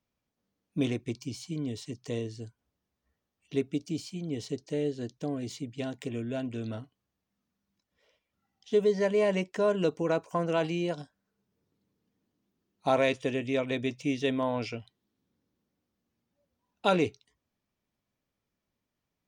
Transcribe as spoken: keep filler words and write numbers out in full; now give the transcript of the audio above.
Mais les petits cygnes se taisent. Les petits cygnes se taisent tant et si bien que le lendemain, je vais aller à l'école pour apprendre à lire. Arrête de dire des bêtises et mange. Allez.